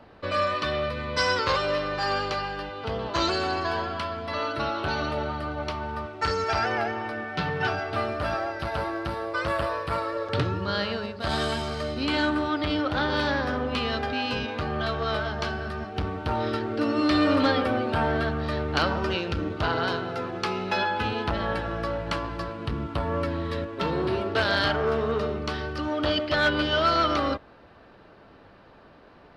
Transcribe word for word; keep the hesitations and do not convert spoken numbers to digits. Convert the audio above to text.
Kami